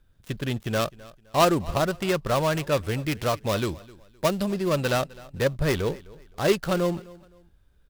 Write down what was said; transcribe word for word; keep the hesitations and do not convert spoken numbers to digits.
చిత్రించిన ఆరు భారతీయ ప్రామాణిక వెండి డ్రాక్మాలు పంతొమ్మిది వందల డెబ్బైలో ఐ ఖనౌమ్